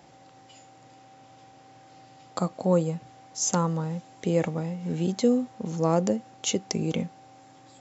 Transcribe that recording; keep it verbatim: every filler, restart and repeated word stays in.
какое самое первое видео влада четыре